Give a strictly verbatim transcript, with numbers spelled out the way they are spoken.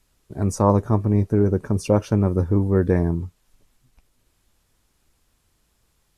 and saw the company through the construction of the Hoover Dam.